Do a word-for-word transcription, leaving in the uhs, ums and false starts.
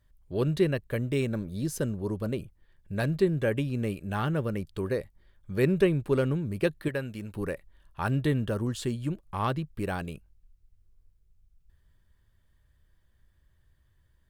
ஒன்றெனக் கண்டேனெம் ஈசன் ஒருவனை நன்றென் றடியிணை நானவனைத் தொழ வென்றைம்புலனும் மிகக்கிடந் இன்புற அன்றென் றருள்செய்யும் ஆதிப் பிரானே.